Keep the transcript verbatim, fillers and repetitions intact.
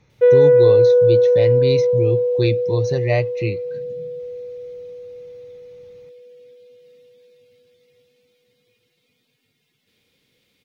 Two goals which fan base broke quip was a rag trick.